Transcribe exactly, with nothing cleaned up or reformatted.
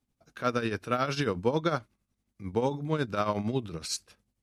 kada je tražio Boga, Bog mu je dao mudrost.